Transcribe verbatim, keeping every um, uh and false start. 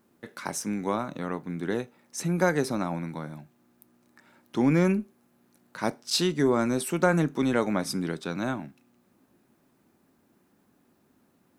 가슴과 여러분들의 생각에서 나오는 거예요. 돈은 가치 교환의 수단일 뿐이라고 말씀드렸잖아요.